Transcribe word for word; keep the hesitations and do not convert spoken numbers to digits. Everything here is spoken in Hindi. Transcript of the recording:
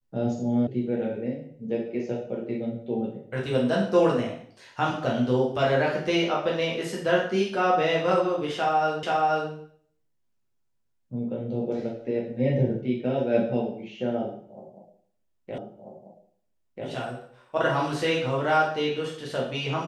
आसमान पृथ्वी पर रख दें जबकि सब प्रतिबंध तोड़ दें। प्रतिबंधन तोड़ दें। हम कंधों पर रखते अपने इस धरती का वैभव विशाल विशाल। हम कंधों पर रखते अपने धरती का वैभव विशाल। वाह वाह, क्या वाह वाह, क्या बात। विशाल। और हमसे घबराते दुष्ट सभी हम